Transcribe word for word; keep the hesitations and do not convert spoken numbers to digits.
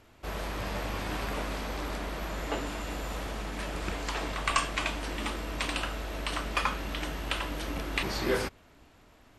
See you.